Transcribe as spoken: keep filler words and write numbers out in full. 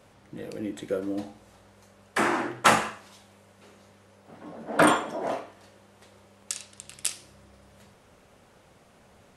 Yeah, we need to go more.